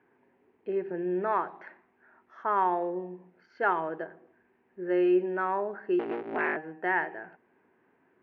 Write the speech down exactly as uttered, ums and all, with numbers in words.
If not, how should they know he was dead?